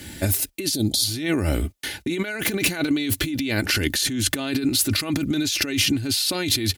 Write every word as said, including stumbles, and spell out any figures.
isn't zero. The American Academy of Pediatrics, whose guidance the Trump administration has cited,